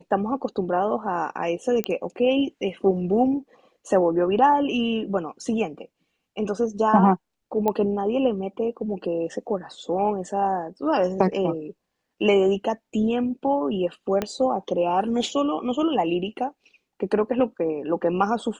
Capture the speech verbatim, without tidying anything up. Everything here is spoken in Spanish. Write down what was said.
estamos acostumbrados a, a eso de que, ok, fue un boom, se volvió viral y bueno, siguiente. Entonces ya Ajá, como que nadie le mete como que ese corazón, esa, tú sabes, exacto. eh, le dedica tiempo y esfuerzo a crear no solo, no solo la lírica, que creo que es lo que, lo que más ha, suf-